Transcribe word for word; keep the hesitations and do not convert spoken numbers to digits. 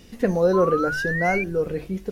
Este modelo relacional los registros